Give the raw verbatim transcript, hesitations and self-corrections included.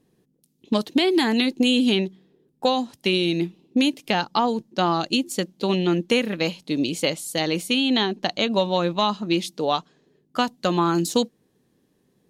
Mutta mennään nyt niihin kohtiin, mitkä auttaa itsetunnon tervehtymisessä. Eli siinä, että ego voi vahvistua katsomaan